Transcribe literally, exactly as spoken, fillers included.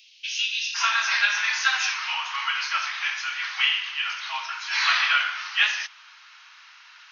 So there's, there's an exception clause when we're discussing things that if we, you know, the conferences, like, you know, yes,